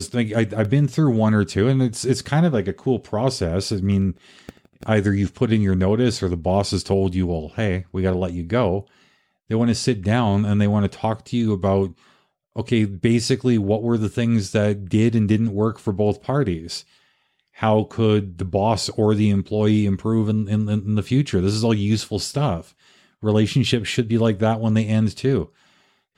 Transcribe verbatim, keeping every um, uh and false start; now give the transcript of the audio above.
think I, I've been through one or two, and it's it's kind of like a cool process. I mean, either you've put in your notice or the boss has told you, well, hey, we got to let you go. They want to sit down and they want to talk to you about, okay, basically what were the things that did and didn't work for both parties? How could the boss or the employee improve in, in, in the future? This is all useful stuff. Relationships should be like that when they end too.